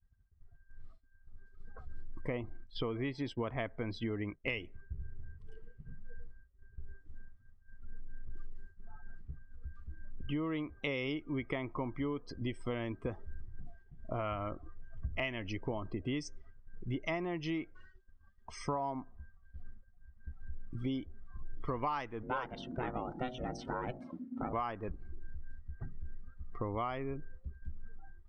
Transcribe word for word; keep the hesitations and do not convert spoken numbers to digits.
Okay, so this is what happens during A. During A, we can compute different uh, energy quantities. The energy from the provided by the supply voltage, that's right. Provided, provided